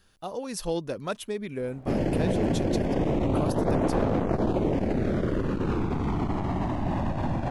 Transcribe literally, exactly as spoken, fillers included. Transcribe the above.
I always hold that much may be learned by a casual chit-chat across the dinner table.